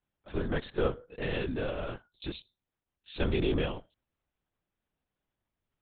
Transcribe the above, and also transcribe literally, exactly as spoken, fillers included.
I live in Mexico, and uh, just send me an email.